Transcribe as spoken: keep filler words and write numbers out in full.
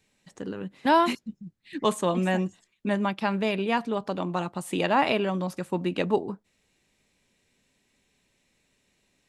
eller ja. och så. Men, men man kan välja att låta dem bara passera eller om de ska få bygga bo.